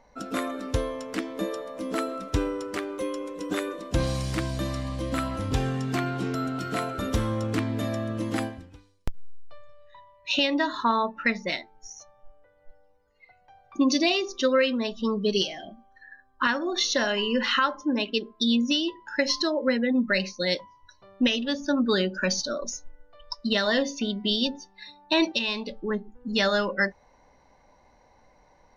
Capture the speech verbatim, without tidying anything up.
Panda Hall presents. In today's jewelry making video, I will show you how to make an easy crystal ribbon bracelet made with some blue crystals, yellow seed beads, and end with yellow or